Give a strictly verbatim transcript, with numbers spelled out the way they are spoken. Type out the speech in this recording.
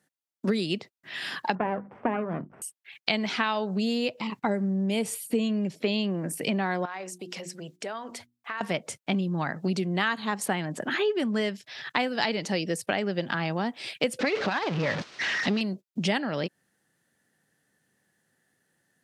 read about silence and how we are missing things in our lives because we don't have it anymore. We do not have silence. And I even live, I live, I didn't tell you this, but I live in Iowa. It's pretty quiet here. I mean, generally.